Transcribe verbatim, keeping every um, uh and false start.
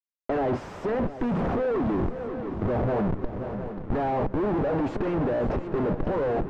and I set before you the horn. Now, we would understand that in the plural